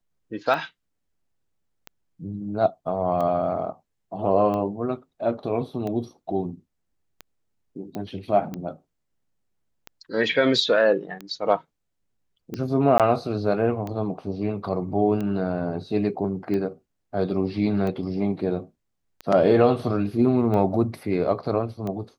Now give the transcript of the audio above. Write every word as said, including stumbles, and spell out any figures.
الفحم. لا، آه هو بقول لك أكتر عنصر موجود في الكون. ما كانش الفحم، لا. انا مش فاهم السؤال يعني صراحة. شوف، هما العناصر الذرية الموجودة: أكسجين، كربون، آه، سيليكون كده، هيدروجين، نيتروجين كده. فإيه العنصر اللي فيهم الموجود في أكتر عنصر موجود في